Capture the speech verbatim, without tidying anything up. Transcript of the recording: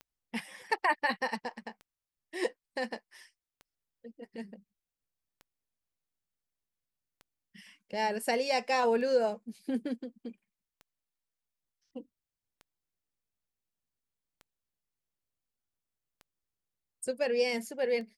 Claro, salí de acá, boludo. Súper bien, súper bien.